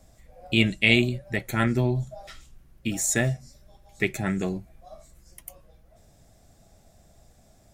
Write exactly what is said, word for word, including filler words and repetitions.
In A de Candle y C de Candle.